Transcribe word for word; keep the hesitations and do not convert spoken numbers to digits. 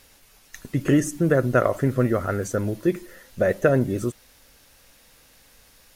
Die Christen werden daraufhin von Johannes ermutigt, weiter an Jesus